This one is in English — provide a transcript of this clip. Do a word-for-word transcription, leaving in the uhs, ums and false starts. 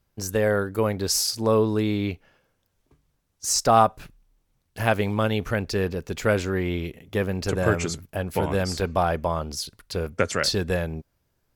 they're going to slowly stop having money printed at the Treasury given to, to them and for bonds. them to buy bonds to that's right. to then